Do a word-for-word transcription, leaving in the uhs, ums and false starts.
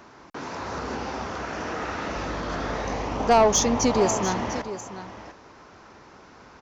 Да уж, интересно, интересно.